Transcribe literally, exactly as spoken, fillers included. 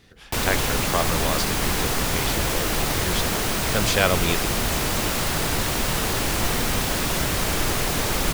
Tax returns, profit or loss, information, or come shadow me.